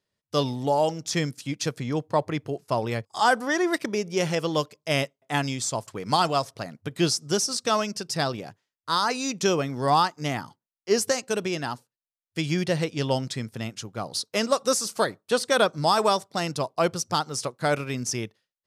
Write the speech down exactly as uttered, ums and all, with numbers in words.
the long-term future for your property portfolio, I'd really recommend you have a look at our new software, My Wealth Plan, because this is going to tell you, are you doing right now, is that going to be enough for you to hit your long-term financial goals? And look, this is free. Just go to my wealth plan dot opus partners dot co dot n z